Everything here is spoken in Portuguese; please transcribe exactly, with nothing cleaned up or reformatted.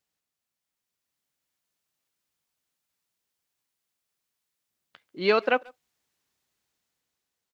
E outra